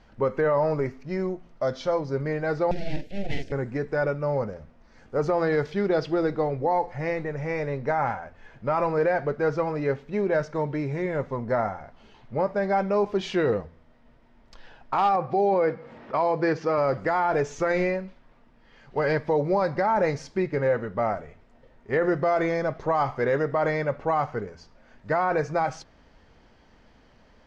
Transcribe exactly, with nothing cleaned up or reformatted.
But there are only few are chosen, meaning there's only a few that's going to get that anointing. There's only a few that's really going to walk hand in hand in God. Not only that, but there's only a few that's going to be hearing from God. One thing I know for sure, I avoid all this uh, God is saying. Well, and for one, God ain't speaking to everybody. Everybody ain't a prophet. Everybody ain't a prophetess. God is not